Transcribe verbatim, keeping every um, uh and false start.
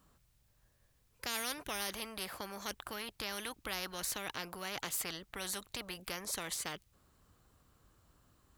কাৰণ পৰাধীন দেশসমূহতকৈ তেওঁলোক প্ৰায় বছৰ আগুৱাই আছিল প্ৰযুক্তি বিজ্ঞান চৰ্চাত।